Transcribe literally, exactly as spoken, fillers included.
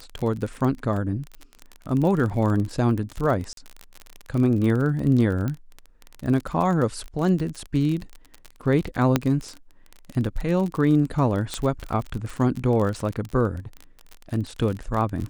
toward the front garden, a motor horn sounded thrice, coming nearer and nearer, and a car of splendid speed, great elegance, and a pale green color swept up to the front doors like a bird, and stood throbbing.